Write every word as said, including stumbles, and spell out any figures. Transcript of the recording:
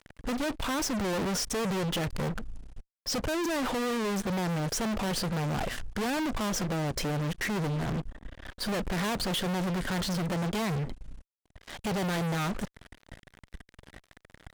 but yet possibly it will still be objective. Suppose I wholly lose the memory of some parts of my life, beyond the possibility of retrieving them, so that perhaps I shall never be conscious of them again. Yet am I not